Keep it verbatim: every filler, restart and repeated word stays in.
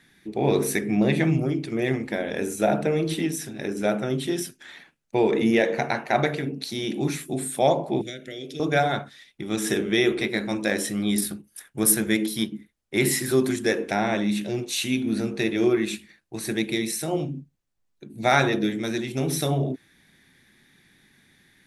Pô, você manja muito mesmo, cara. É exatamente isso, é exatamente isso. Pô, e aca- acaba que, que o, o foco vai para outro lugar. E você vê o que que acontece nisso. Você vê que esses outros detalhes antigos, anteriores, você vê que eles são válidos, mas eles não são